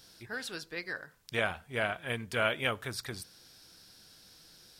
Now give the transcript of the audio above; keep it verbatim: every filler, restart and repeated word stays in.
Hers was bigger. Yeah, yeah, and uh, you know, because because